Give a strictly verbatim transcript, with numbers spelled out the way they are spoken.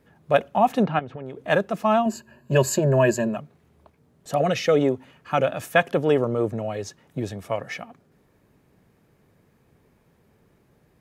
But oftentimes when you edit the files, you'll see noise in them. So I want to show you how to effectively remove noise using Photoshop.